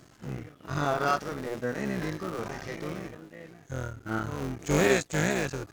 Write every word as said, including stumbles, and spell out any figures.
हाँ रात को भी नहीं होता, नहीं नहीं दिन को होते खेतों में। हाँ चूहे चूहे ऐसे होते।